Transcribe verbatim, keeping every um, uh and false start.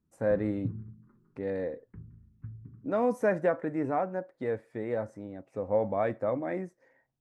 Série que é. Não serve de aprendizado, né? Porque é feia, assim, a pessoa roubar e tal, mas